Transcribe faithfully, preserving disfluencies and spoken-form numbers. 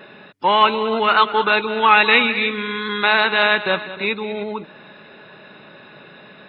قالوا وأقبلوا عليهم ماذا تفقدون